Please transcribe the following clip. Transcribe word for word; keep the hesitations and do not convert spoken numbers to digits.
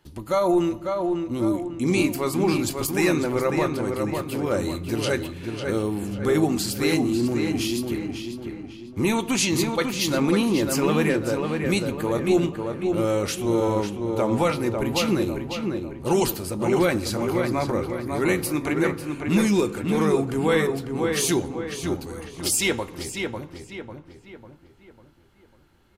Пока он, пока он ну, имеет возможность постоянно вырабатывать антитела и держать э, в боевом состоянии иммунную систему. Мне вот очень симпатично мнение целого ряда медиков о том, э, что, что там важной причиной роста заболеваний самых разнообразных является, например, мыло, которое убивает ну, все, все, все бактерии.